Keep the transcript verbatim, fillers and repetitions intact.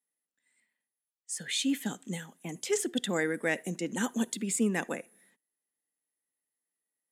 So she felt now anticipatory regret and did not want to be seen that way.